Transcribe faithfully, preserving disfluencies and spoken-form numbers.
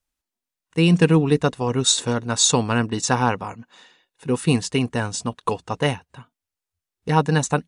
Det är inte roligt att vara russfödd när sommaren blir så här varm, för då finns det inte ens något gott att äta. Jag hade nästan